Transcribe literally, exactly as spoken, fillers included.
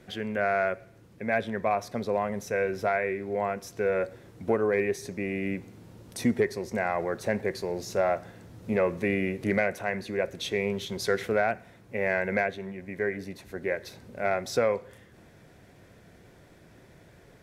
Imagine, uh, imagine your boss comes along and says, I want the border radius to be two pixels now or ten pixels. Uh, you know, the, the amount of times you would have to change and search for that, and imagine it'd be very easy to forget. Um, so